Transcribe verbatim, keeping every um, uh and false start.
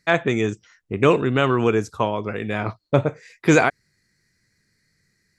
laughing is they don't remember what it's called right now because I